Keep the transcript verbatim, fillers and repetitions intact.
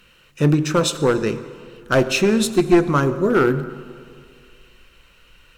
and be trustworthy. I choose to give my word